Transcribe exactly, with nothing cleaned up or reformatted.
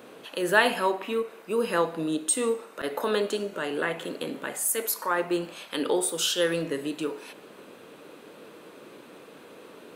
As I help you, you help me too by commenting, by liking, and by subscribing, and also sharing the video.